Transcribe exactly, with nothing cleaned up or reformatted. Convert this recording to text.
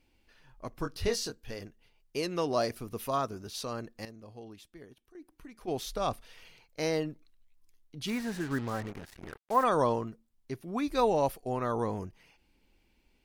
a participant in the life of the Father, the Son, and the Holy Spirit. It's pretty pretty cool stuff. And Jesus is reminding us here, on our own, if we go off on our own